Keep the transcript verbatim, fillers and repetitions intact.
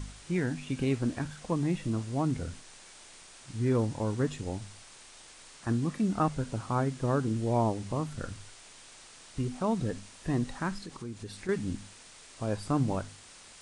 Here she gave an exclamation of wonder, real or ritual, and looking up at the high garden wall above her, beheld it fantastically bestridden by a somewhat